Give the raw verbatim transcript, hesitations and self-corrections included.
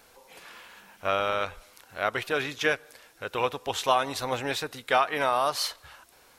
Já bych chtěl říct, že tohleto poslání samozřejmě se týká i nás